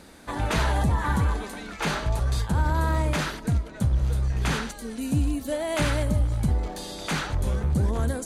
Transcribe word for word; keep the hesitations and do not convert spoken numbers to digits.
I can't believe it.